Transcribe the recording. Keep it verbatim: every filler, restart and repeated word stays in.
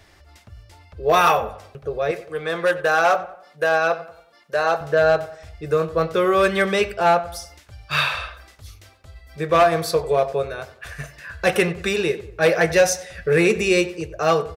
Wow! To wipe. Remember, dab, dab, dab, dab. You don't want to ruin your makeups. Diba I'm so guwapo na? I can feel it. I, I just radiate it out.